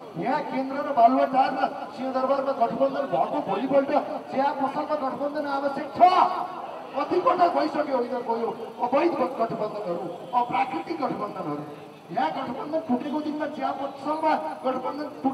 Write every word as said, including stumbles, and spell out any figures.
यहाँ केन्द्र र बालुवाटार र सिंहदरबारमा गठबन्धन भएको भोलिपल्ट चिया पसलमा गठबन्धन आवश्यक छ। कतिपटक भइसक्यो यिनीहरूको यो अवैध गठबन्धनहरू, अप्राकृतिक गठबन्धनहरू। यहाँ गठबन्धन टुटेको दिनमा चिया पसलमा गठबन्धन